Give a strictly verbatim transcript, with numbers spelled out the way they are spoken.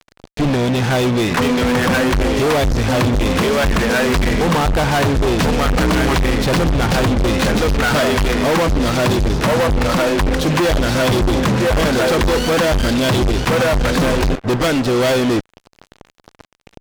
Kiloni highway, K-Wise highway, Omaka highway, Shalom na highway, Owak na highway, Chubia na highway, Choko Para na highway, the Banjo highway.